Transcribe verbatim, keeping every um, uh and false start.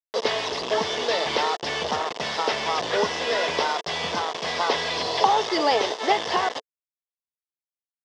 Aussie land, that's top.